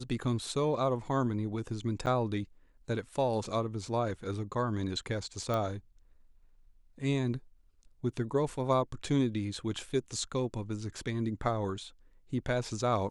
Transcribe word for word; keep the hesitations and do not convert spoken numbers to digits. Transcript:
becomes so out of harmony with his mentality that it falls out of his life as a garment is cast aside. And, with the growth of opportunities which fit the scope of his expanding powers, he passes out